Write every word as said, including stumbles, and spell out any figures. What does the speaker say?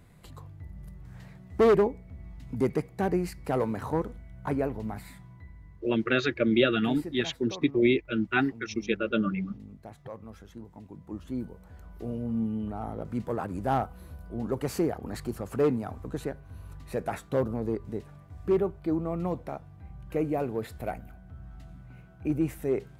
Però detectaréis que a lo mejor hay algo más. L'empresa canvià de nom i es constituí en tant que societat anònima. Un trastorno obsesivo compulsivo, una bipolaridad, un, lo que sea, una esquizofrenia, lo que sea, ese trastorno de, de... Pero que uno nota que hay algo extraño. Y dice,